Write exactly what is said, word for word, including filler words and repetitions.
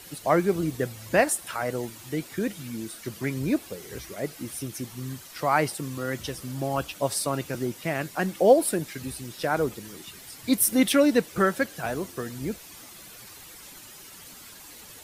is arguably the best title they could use to bring new players, right? It, since it tries to merge as much of Sonic as they can, and also introducing Shadow Generations. It's literally the perfect title for a new